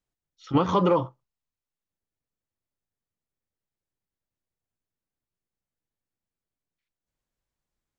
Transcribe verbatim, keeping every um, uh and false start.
سمات خضراء.